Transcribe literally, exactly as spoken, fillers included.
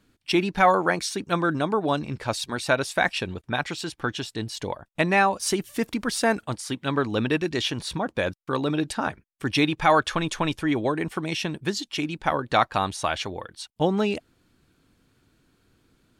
J D Power ranks Sleep Number number one in customer satisfaction with mattresses purchased in-store. And now, save fifty percent on Sleep Number limited edition smart beds for a limited time. For J D Power twenty twenty-three award information, visit j d power dot com slash awards. Only